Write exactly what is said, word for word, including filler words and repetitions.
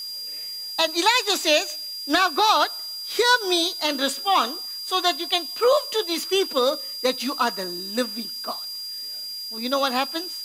And Elijah says, now God, hear me and respond so that you can prove to these people that you are the living God. Well, you know what happens?